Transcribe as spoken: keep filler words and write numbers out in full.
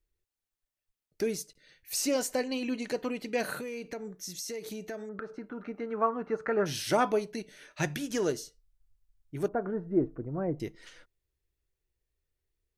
То есть все остальные люди, которые тебя хей, там всякие там проститутки, тебя не волнуют, тебе сказали жаба, и ты обиделась. И вот так же здесь, понимаете?